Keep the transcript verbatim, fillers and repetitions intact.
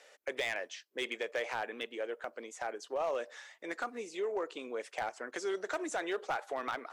advantage maybe that they had and maybe other companies had as well. And the companies you're working with, Catherine, because the companies on your platform, I'm